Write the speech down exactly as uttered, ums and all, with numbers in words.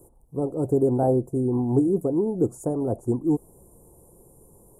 Vâng, ở thời điểm này thì Mỹ vẫn được xem là chiếm ưu